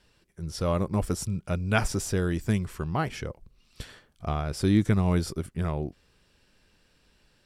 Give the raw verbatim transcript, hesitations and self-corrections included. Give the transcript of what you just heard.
And so I don't know if it's a necessary thing for my show. Uh, so you can always, if, you know,